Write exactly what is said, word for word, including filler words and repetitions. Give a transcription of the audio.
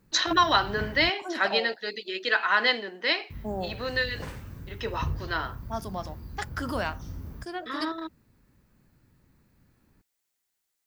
참아왔는데 그러니까 자기는 어. 그래도 얘기를 안 했는데 어. 이분은 이렇게 왔구나. 맞아, 맞아. 딱 그거야. 그런 그게 아.